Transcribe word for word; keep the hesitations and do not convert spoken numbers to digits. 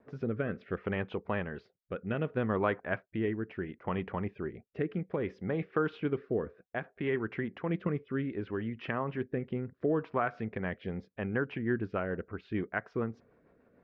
and events for financial planners, but none of them are like F P A Retreat twenty twenty-three. Taking place May first through the fourth, F P A Retreat twenty twenty-three is where you challenge your thinking, forge lasting connections, and nurture your desire to pursue excellence